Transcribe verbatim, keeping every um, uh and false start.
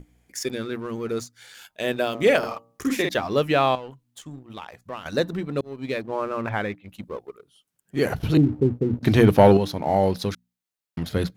sitting in the living room with us. And um, yeah, appreciate y'all. Love y'all to life. Brian, let the people know what we got going on and how they can keep up with us. Yeah, please continue to follow us on all social media, Facebook,